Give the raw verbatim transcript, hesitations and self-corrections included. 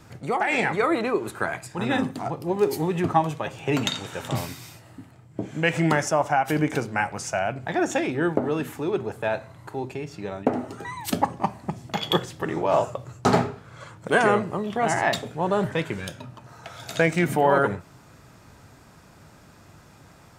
You already, Bam! You already knew it was cracked. What, do you guys, what, what, what would you accomplish by hitting it with the phone? Making myself happy because Matt was sad. I gotta say, you're really fluid with that cool case you got on you. That works pretty well. Thank yeah, I'm, I'm impressed. All right. Well done. Thank you, Matt. Thank you for...